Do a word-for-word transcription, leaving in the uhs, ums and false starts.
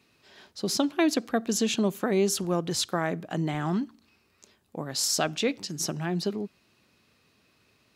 So sometimes a prepositional phrase will describe a noun or a subject, and sometimes it'll